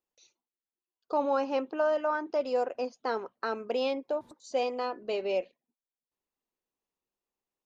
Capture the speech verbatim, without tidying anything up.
Como ejemplo de lo anterior están hambriento, cena, beber.